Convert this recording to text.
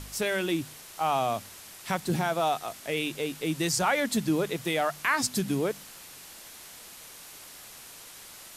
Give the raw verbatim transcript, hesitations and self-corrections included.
necessarily uh, have to have a, a, a, a desire to do it if they are asked to do it.